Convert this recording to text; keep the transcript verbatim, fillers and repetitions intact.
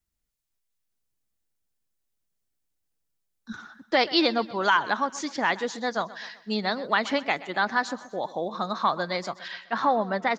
对，一点都不辣，然后吃起来就是那种你能完全感觉到它是火候很好的那种。然后我们再